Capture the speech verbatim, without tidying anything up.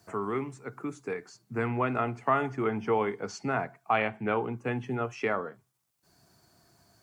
for room's acoustics, then when I'm trying to enjoy a snack, I have no intention of sharing.